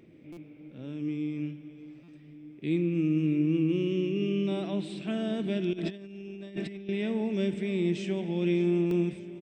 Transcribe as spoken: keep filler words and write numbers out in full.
آمين. إن أصحاب الجنة اليوم في شغل